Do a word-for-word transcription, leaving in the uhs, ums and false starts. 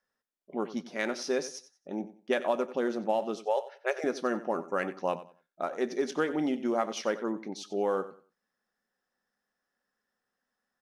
where he can assist and get other players involved as well. And I think that's very important for any club. Uh, it, it's great when you do have a striker who can score